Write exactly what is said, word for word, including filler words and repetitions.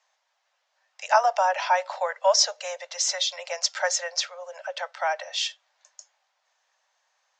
The Allahabad High Court also gave a decision against President's rule in Uttar Pradesh.